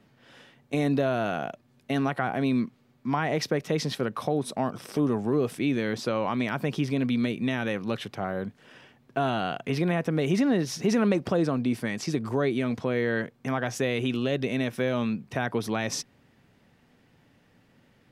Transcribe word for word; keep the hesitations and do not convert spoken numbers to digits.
And, uh, and like, I, I mean, my expectations for the Colts aren't through the roof either. So, I mean, I think he's going to be made now that Luck's retired. Uh, he's going to have to make, he's going to, he's going to make plays on defense. He's a great young player. And like I said, he led the N F L in tackles last